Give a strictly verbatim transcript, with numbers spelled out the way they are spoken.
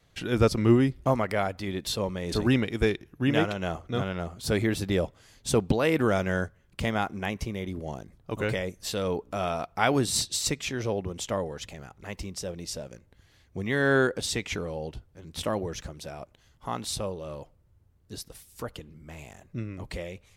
That's a movie? Oh, my God, dude. It's so amazing. It's a remake. They, remake? No, no, no, no. No, no, no. So here's the deal. So Blade Runner came out in nineteen eighty-one. Okay. Okay. So uh, I was six years old when Star Wars came out, nineteen seventy-seven. When you're a six-year-old and Star Wars comes out, Han Solo is the frickin' man, mm. okay?